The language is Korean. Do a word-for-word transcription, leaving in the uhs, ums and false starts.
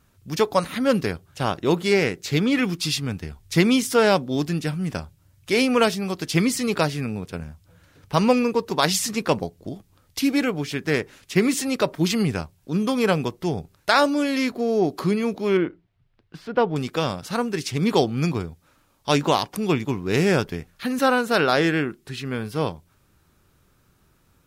무조건 하면 돼요. 자, 여기에 재미를 붙이시면 돼요. 재미있어야 뭐든지 합니다. 게임을 하시는 것도 재밌으니까 하시는 거잖아요. 밥 먹는 것도 맛있으니까 먹고, 티비를 보실 때 재밌으니까 보십니다. 운동이란 것도 땀 흘리고 근육을 쓰다 보니까 사람들이 재미가 없는 거예요. 아, 이거 아픈 걸 이걸 왜 해야 돼? 한 살 한 살 나이를 드시면서